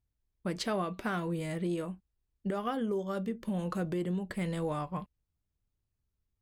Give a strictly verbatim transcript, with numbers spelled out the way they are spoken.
wa ca wapar wiye aryo, dok aluka bipongो kabedo mukene woko.